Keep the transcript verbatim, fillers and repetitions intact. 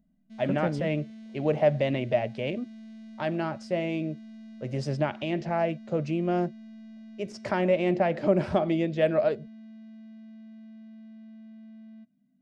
I'm not saying it would have been a bad game. I'm not saying, like, this is not anti-Kojima. It's kind of anti-Konami in general.